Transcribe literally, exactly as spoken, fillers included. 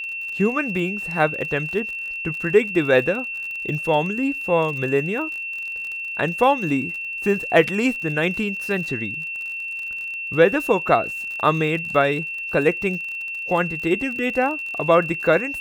Human beings have attempted to predict the weather informally for millennia, and formally since at least the nineteenth century. Weather forecasts are made by collecting quantitative data about the current